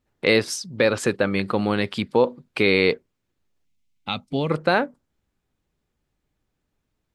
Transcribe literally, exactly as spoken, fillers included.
es verse también como un equipo que aporta